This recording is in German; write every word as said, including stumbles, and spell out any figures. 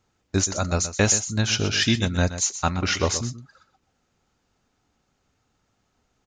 ist an das estnische Schienennetz angeschlossen.